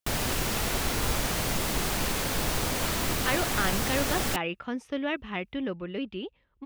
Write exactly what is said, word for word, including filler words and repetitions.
আৰু আন কাৰোবাক গাড়ীখন চলোৱাৰ ভাৰটো ল'বলৈ দি